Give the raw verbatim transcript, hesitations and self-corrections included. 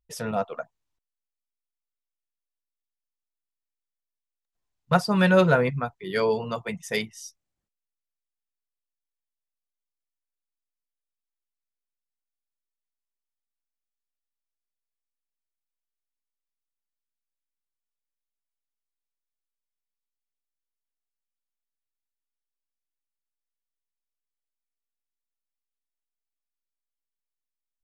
es lo natural. Más o menos la misma que yo, unos veintiséis.